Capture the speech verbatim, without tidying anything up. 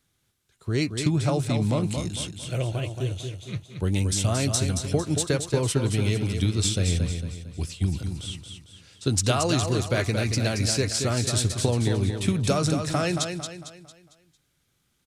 Create, Create two, two healthy, healthy monkeys. monkeys. I don't like this. Bringing, Bringing science, science an important step closer to being able to do the same with humans. Since Dolly's birth back in nineteen ninety-six, scientists have cloned nearly two dozen kinds